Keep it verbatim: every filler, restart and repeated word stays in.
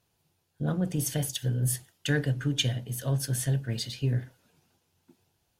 Along with these festivals, Durga Puja is also celebrated here.